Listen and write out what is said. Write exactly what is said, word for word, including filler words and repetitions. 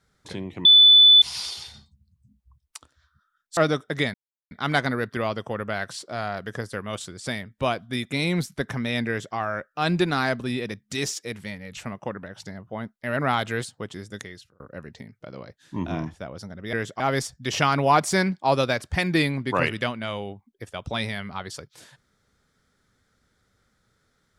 Or the again, I'm not going to rip through all the quarterbacks uh, because they're mostly the same. But the games the Commanders are undeniably at a disadvantage from a quarterback standpoint. Aaron Rodgers, which is the case for every team, by the way. Mm-hmm. Uh, if that wasn't going to be there's obvious Deshaun Watson, although that's pending because right. we don't know if they'll play him. Obviously.